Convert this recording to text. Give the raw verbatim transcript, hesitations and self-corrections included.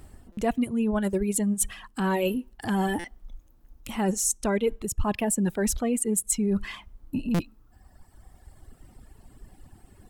Definitely one of the reasons I uh, has started this podcast in the first place is to